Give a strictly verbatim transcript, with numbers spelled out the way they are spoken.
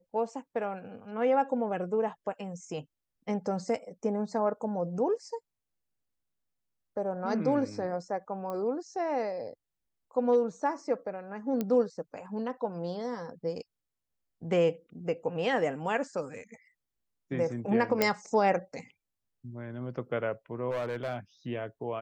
cosas, pero no lleva como verduras pues en sí. Entonces tiene un sabor como dulce, pero no es dulce, Mm, o sea, como dulce, como dulzáceo, pero no es un dulce, pues es una comida de, de, de comida, de almuerzo, de, sí, de sí una entiendo. comida fuerte. Bueno, me tocará probar el ajiaco